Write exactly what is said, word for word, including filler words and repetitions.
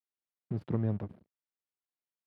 инструментов.